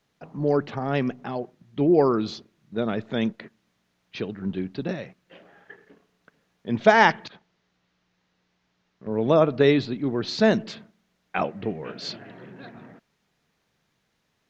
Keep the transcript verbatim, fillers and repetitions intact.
more time outdoors than I think children do today. In fact, there were a lot of days that you were sent outdoors.